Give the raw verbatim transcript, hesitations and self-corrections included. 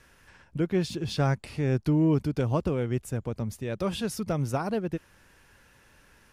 Dokiaľ však tu, tu hotovej veci potom stia. To, že sú tam záde,